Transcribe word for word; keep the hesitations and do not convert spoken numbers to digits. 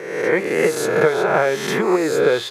It's, there's uh, two ways to